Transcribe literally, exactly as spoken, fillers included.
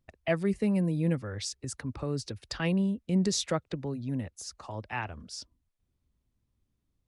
that everything in the universe is composed of tiny, indestructible units called atoms.